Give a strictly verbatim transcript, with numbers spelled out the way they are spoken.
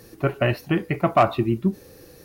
terrestre è capace di du-